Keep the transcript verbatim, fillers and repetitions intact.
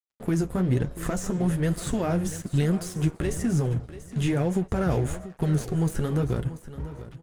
coisa com a mira. Faça movimentos suaves, lentos, de precisão, de alvo para alvo, como estou mostrando agora.